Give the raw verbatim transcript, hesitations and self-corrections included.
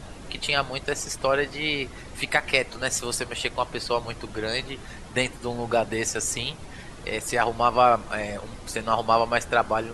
Que tinha muito essa história de ficar quieto, né? Se você mexer com uma pessoa muito grande dentro de um lugar desse assim, é, você arrumava, é, um, você não arrumava mais trabalho